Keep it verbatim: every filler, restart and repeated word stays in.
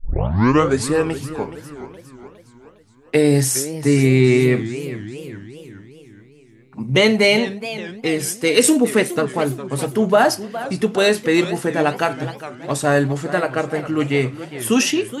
De Ciudad de México. Este. Venden, este, es un buffet tal cual. O sea, tú vas y tú puedes pedir buffet a la carta. O sea, el buffet a la carta incluye sushi.